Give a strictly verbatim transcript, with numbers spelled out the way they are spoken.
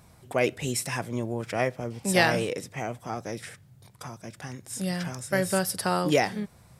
Great piece to have in your wardrobe, I would say, yeah. is a pair of cargo cargo pants. Yeah, trousers. Very versatile. Yeah. Mm.